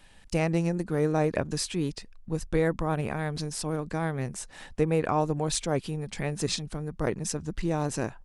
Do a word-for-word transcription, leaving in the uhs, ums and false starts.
Standing in the gray light of the street, with bare brawny arms and soiled garments, they made all the more striking the transition from the brightness of the piazza.